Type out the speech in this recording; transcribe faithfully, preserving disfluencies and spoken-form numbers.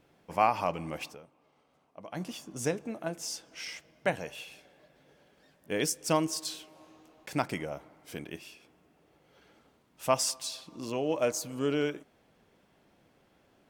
wahrhaben möchte, aber eigentlich selten als sperrig. Er ist sonst knackiger, finde ich. Fast so, als würde